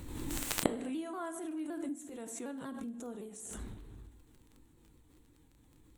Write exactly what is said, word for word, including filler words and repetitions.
El río ha servido de inspiración a pintores.